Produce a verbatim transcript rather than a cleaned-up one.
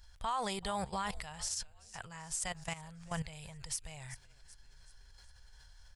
"Polly don't like us," at last said Van one day in despair.